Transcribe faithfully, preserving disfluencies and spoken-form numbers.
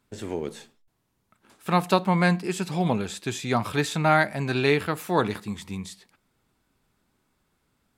enzovoort. Vanaf dat moment is het hommeles tussen Jan Glissenaar en de leger voorlichtingsdienst.